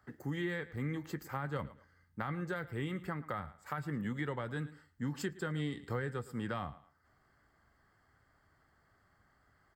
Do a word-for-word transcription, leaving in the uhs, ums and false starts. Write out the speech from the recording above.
구 위에 백육십사 점, 남자 개인평가 사십육 위로 받은 육십 점이 더해졌습니다.